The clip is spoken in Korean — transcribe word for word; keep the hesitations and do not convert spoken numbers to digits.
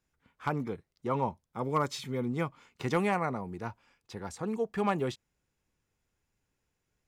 한글, 영어 아무거나 치시면은요 계정이 하나 나옵니다. 제가 선곡표만 열심히